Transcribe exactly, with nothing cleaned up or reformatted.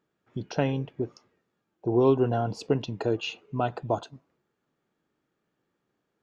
He trained with the world-renowned sprinting coach Mike Bottom.